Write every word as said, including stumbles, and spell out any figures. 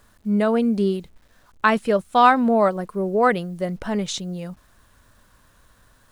No, indeed. I feel far more like rewarding than punishing you.